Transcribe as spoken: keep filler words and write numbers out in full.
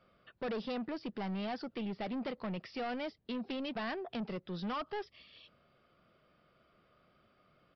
Por ejemplo, si planeas utilizar interconexiones InfiniBand entre tus notas